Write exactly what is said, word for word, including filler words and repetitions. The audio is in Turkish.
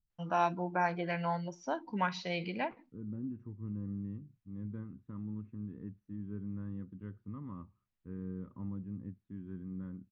da bu belgelerin olması kumaşla ilgili. E, bence çok önemli. Neden? Sen bunu şimdi Etsy üzerinden yapacaksın ama e, amacın Etsy üzerinden